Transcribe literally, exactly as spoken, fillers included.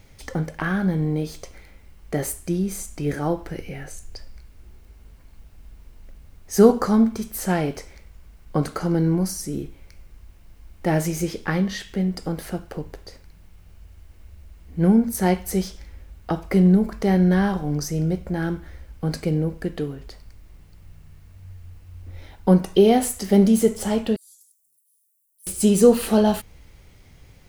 und ahnen nicht, dass dies die Raupe ist. So kommt die Zeit, und kommen muss sie, da sie sich einspinnt und verpuppt. Nun zeigt sich, ob genug der Nahrung sie mitnahm und genug Geduld. Und erst wenn diese Zeit durch ist sie so voller